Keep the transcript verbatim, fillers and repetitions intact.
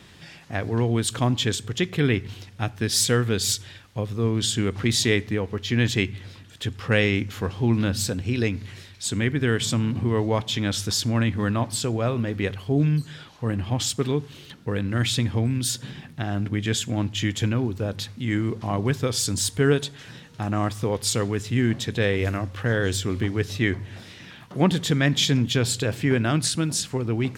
Uh, we're always conscious, particularly at this service, of those who appreciate the opportunity to pray for wholeness and healing. So maybe there are some who are watching us this morning who are not so well, maybe at home or in hospital or in nursing homes, and we just want you to know that you are with us in spirit, and our thoughts are with you today, and our prayers will be with you. I wanted to mention just a few announcements for the week